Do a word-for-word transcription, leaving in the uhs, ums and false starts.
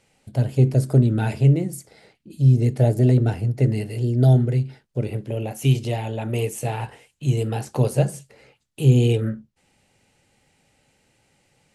tarjetas con imágenes y detrás de la imagen tener el nombre, por ejemplo, la silla, la mesa y demás cosas. Em,